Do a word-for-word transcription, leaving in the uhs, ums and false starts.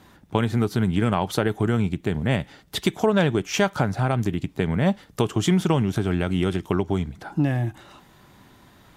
버니 샌더스는 일흔아홉 살의 고령이기 때문에 특히 코로나십구에 취약한 사람들이기 때문에 더 조심스러운 유세 전략이 이어질 걸로 보입니다. 네.